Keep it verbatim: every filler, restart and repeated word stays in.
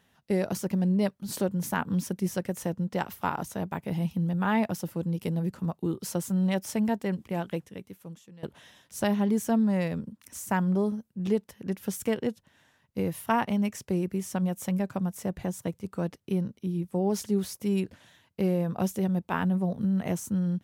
Øh, og så kan man nemt slå den sammen, så de så kan tage den derfra, og så jeg bare kan have hende med mig, og så få den igen, når vi kommer ud. Så sådan, jeg tænker, at den bliver rigtig, rigtig funktionel. Så jeg har ligesom øh, samlet lidt, lidt forskelligt øh, fra N X Baby, som jeg tænker kommer til at passe rigtig godt ind i vores livsstil. Øh, også det her med barnevognen er sådan